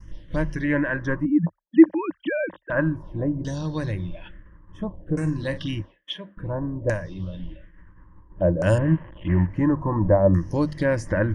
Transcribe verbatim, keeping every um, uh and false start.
باتريون الجديد لبودكاست ألف ليلة وليلة. شكرا لك، شكرا دائما. الآن يمكنكم دعم بودكاست ألف